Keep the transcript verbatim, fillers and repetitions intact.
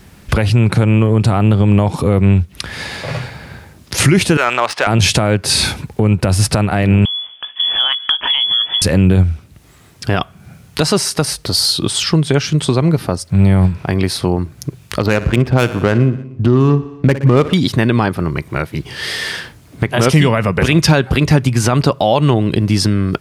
Sprechen können unter anderem noch ähm, flüchtet dann aus der Anstalt und das ist dann ein Ende. Ja, das ist, das, das ist schon sehr schön zusammengefasst. Ja. Eigentlich so. Also er bringt halt Randall McMurphy, ich nenne immer einfach nur McMurphy. McMurphy auch einfach bringt halt, bringt halt die gesamte Ordnung in diesem